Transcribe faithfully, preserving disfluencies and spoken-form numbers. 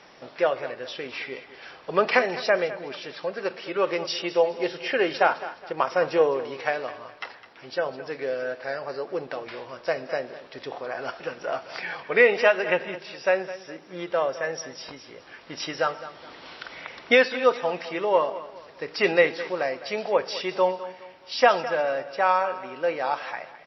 掉下来的碎屑。我们看下面故事，从这个提洛跟漆东，耶稣去了一下，就马上就离开了哈。很像我们这个台湾话说问导游哈，站站着就就回来了这样子啊。我念一下这个第三十一到三十七节，第七章。耶稣又从提洛的境内出来，经过漆东，向着加里肋亚海